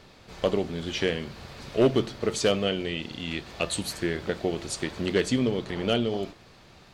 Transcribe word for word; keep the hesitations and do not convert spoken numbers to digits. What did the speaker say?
подробно изучаем опыт профессиональный и отсутствие какого-то, так сказать, негативного, криминального опыта.